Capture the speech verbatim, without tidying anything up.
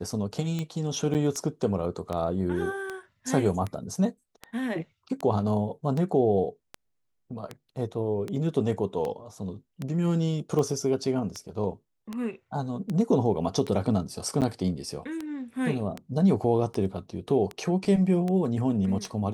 で、その検疫の書類を作ってもらうとかいあうあ、は作業い。もあったんですね。で、はい。結構あの、まあ、猫、まあ、えっと、犬と猫と、その、微妙にプロセスが違うんですけど、はい。あの、猫の方がまあちょっと楽なんですよ。少なくていいんですよ。うんうん、はい。というのは、何を怖がってるかっていうと、狂犬病を日本にうん。持ち込まれ